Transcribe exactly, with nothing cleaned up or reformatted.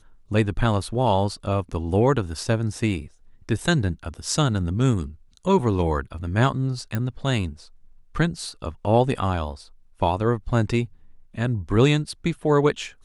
lay the palace walls of the Lord of the Seven Seas, descendant of the sun and the moon, overlord of the mountains and the plains, prince of all the isles, father of plenty, and brilliance before which